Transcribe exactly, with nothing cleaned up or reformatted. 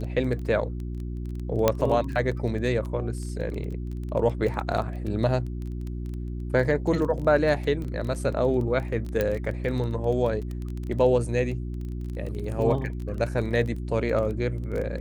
الحلم بتاعه. هو طبعا حاجة كوميدية خالص، يعني أروح بيحقق حلمها. فكان كل روح بقى ليها حلم. يعني مثلا أول واحد آه، كان حلمه إن هو يبوظ نادي. يعني هو اه كان دخل نادي بطريقة غير